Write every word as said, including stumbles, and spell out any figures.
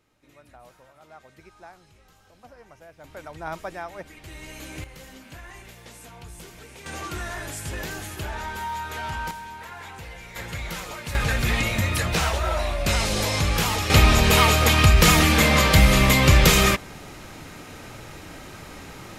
Tingnan tao, so akala ko, dikit lang. So masaya, masaya. Siyempre, naunahan pa niya ako eh.